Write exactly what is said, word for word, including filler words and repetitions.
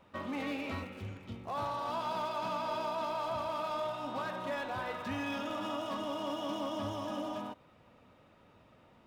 Me, oh, what can I do?